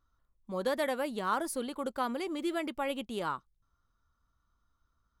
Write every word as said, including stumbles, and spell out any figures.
மொத தடவ யாரும் சொல்லிக் கொடுக்காமலே மிதிவண்டி பழகிட்டியா?